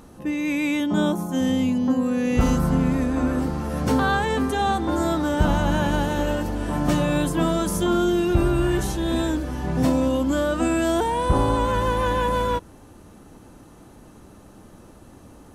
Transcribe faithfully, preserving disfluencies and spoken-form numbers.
be nothing with you. I've done the math, there's no solution, we'll never